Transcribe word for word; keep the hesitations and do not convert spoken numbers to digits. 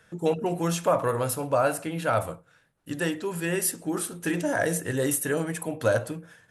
compra um curso, tipo, ah, programação básica em Java. E daí tu vê esse curso, trinta reais, ele é extremamente completo.